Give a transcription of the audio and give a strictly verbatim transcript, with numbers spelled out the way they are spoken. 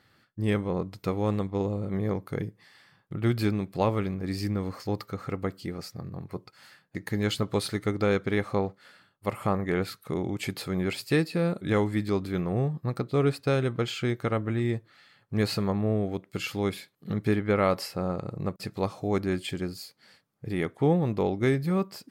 не было. До того она была мелкой. Люди, ну, плавали на резиновых лодках, рыбаки в основном. Вот. И, конечно, после, когда я приехал в Архангельск учиться в университете, я увидел Двину, на которой стояли большие корабли. Мне самому вот пришлось перебираться на теплоходе через реку, он долго идет,